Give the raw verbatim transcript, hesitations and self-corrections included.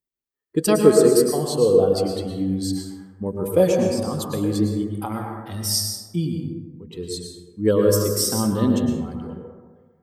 Guitar Pro six also allows you to use more professional sounds by using the R S E, which is Realistic Sound Engine module.